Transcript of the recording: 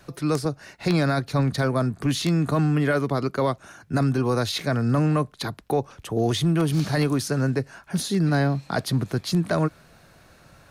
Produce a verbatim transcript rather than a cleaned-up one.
들러서 행여나 경찰관 불신 검문이라도 받을까봐 남들보다 시간을 넉넉 잡고 조심조심 다니고 있었는데 할 수 있나요? 아침부터 진땀을